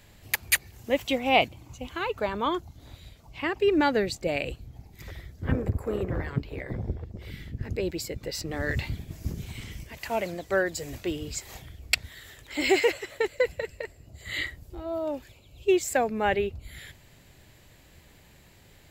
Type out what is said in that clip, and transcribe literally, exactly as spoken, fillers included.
Lift your head. Say hi, Grandma. Happy Mother's Day. I'm the queen around here. I babysit this nerd. I taught him the birds and the bees. Oh, he's so muddy.